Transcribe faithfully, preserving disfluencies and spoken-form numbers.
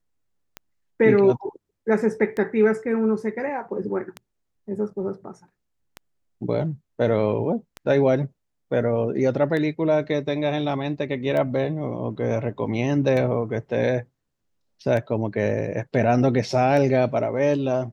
Pero sí, claro, las expectativas que uno se crea, pues bueno, esas cosas pasan. bueno, pero bueno, da igual. Pero, ¿y otra película que tengas en la mente que quieras ver o, o que recomiendes o que estés, sabes, como que esperando que salga para verla?